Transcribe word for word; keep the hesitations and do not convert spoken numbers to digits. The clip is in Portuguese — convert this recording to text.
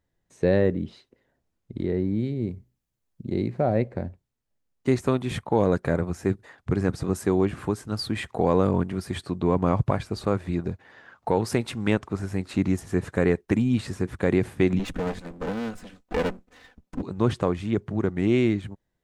séries. E aí, e aí vai, cara. Questão de escola, cara. Você, por exemplo, se você hoje fosse na sua escola onde você estudou a maior parte da sua vida, qual o sentimento que você sentiria? Se você ficaria triste, você ficaria feliz pelas lembranças? Era pu- nostalgia pura mesmo?